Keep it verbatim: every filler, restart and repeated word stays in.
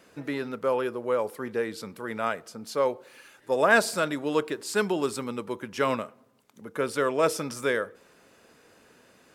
and be in the belly of the whale three days and three nights. And so the last Sunday we'll look at symbolism in the book of Jonah, because there are lessons there.